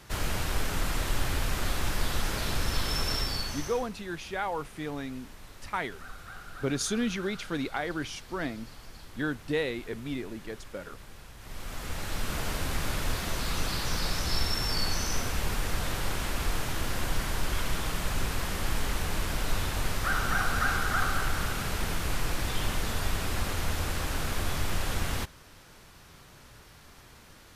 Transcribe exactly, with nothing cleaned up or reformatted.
You go into your shower feeling tired, but as soon as you reach for the Irish Spring, your day immediately gets better.